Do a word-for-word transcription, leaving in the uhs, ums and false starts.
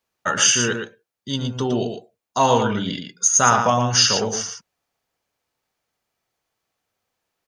尔是印度奥里萨邦首府。